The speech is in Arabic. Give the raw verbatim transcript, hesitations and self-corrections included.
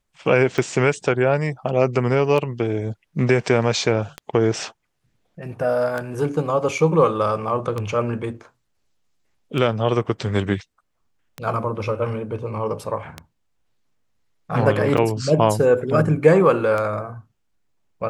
في في السمستر يعني على قد ما نقدر ب- الدنيا تبقى ماشية كويسة. انت نزلت النهارده الشغل ولا النهارده كنت شغال من البيت؟ لا النهاردة كنت من البيت. انا برضو شغال من البيت النهارده بصراحه. عندك اي والجو تسليمات صعب. في الوقت الجاي ولا